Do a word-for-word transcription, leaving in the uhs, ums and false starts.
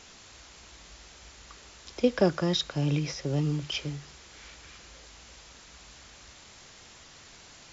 ты какашка алиса вонючая